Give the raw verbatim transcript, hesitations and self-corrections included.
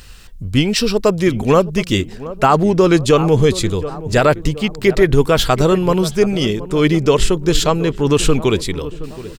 বিংশ শতাব্দীর গোড়ার দিকে তাঁবু দলের জন্ম হয়েছিল, যারা টিকিট কেটে ঢোকা সাধারণ মানুষদের নিয়ে তৈরি দর্শকদের সামনে প্রদর্শন করেছিল।